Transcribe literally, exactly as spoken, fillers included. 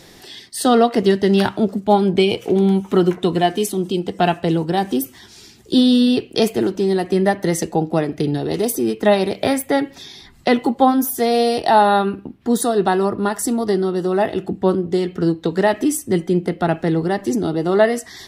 Solo que yo tenía un cupón de un producto gratis, un tinte para pelo gratis. Y este lo tiene en la tienda trece con cuarenta y nueve. Decidí traer este. El cupón se um, puso el valor máximo de nueve dólares. El cupón del producto gratis, del tinte para pelo gratis, nueve dólares.